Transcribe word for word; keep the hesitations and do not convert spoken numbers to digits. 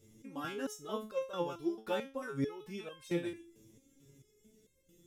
Minus નવ કરતા વધુ કંઈ પણ વિરોધી રમશે નહીં.